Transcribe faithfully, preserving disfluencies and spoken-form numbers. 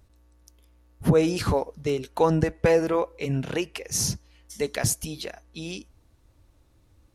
Fue hijo del conde Pedro Enríquez de Castilla y